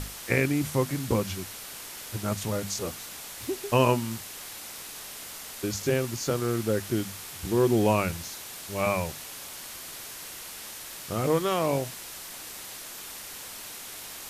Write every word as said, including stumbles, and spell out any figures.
any fucking budget, and that's why it sucks. um, they stand at the center that could blur the lines. Wow. I don't know.